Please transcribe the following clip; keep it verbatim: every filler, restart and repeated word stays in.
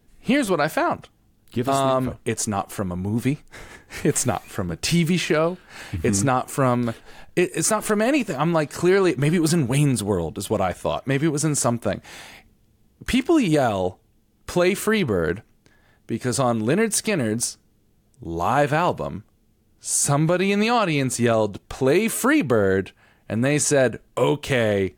Here's what I found. Give us um, the info. It's not from a movie. It's not from a T V show. Mm-hmm. It's not from it, it's not from anything. I'm like, clearly, maybe it was in Wayne's World is what I thought. Maybe it was in something. People yell, play Freebird, because on Lynyrd Skynyrd's live album, somebody in the audience yelled, play Freebird, and they said, okay,